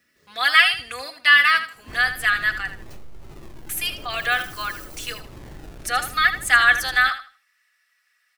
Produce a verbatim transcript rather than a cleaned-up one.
मलाई नोक डाँडा घुम्न जानका लागि अर्डर गर्नु थियो जसमा चार जना